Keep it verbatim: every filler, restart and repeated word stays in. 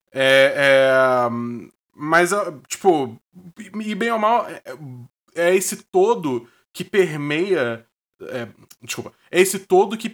É, é, mas, tipo, e bem ou mal, é, é esse todo que permeia... É, desculpa. É esse todo que